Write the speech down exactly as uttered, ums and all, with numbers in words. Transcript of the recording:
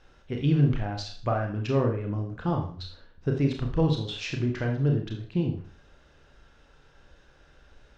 It even passed by a majority among the Commons that these proposals should be transmitted to the king.